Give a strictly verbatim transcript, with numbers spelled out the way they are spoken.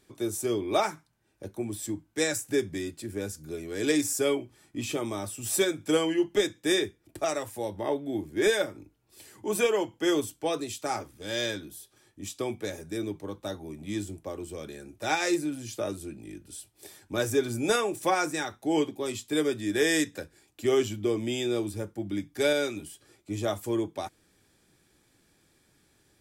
aconteceu lá é como se o P S D B tivesse ganho a eleição e chamasse o Centrão e o P T para formar o governo. Os europeus podem estar velhos, estão perdendo o protagonismo para os orientais e os Estados Unidos. Mas eles não fazem acordo com a extrema-direita, que hoje domina os republicanos, que já foram